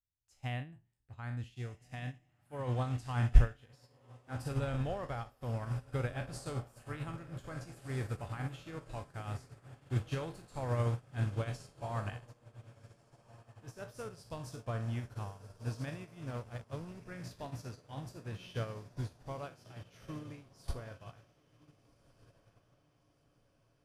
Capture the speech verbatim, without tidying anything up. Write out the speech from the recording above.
ten, Behind the Shield ten, for a one-time purchase. Now, to learn more about Thorn, go to episode three hundred twenty-three of the Behind the Shield podcast with Joel Totoro and Wes Barnett. This episode is sponsored by Newcom, and as many of you know, I only bring sponsors onto this show whose products I truly swear by.